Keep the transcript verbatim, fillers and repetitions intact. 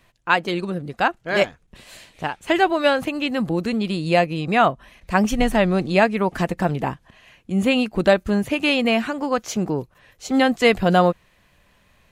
아, 이제 읽으면 됩니까? 네. 네. 자, 살다 보면 생기는 모든 일이 이야기이며 당신의 삶은 이야기로 가득합니다. 인생이 고달픈 세계인의 한국어 친구, 십 년째 변함없이